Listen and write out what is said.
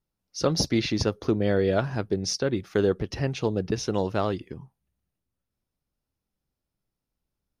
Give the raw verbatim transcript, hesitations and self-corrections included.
Some species of "Plumeria" have been studied for their potential medicinal value.